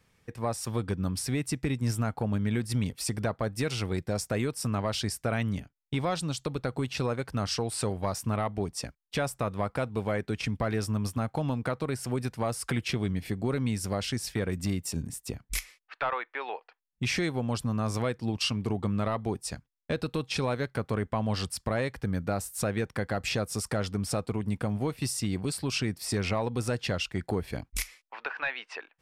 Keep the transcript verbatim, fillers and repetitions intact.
вас в выгодном свете перед незнакомыми людьми, всегда поддерживает и остается на вашей стороне. И важно, чтобы такой человек нашелся у вас на работе. Часто адвокат бывает очень полезным знакомым, который сводит вас с ключевыми фигурами из вашей сферы деятельности. Второй пилот. Еще его можно назвать лучшим другом на работе. Это тот человек, который поможет с проектами, даст совет, как общаться с каждым сотрудником в офисе и выслушает все жалобы за чашкой кофе. Вдохновитель.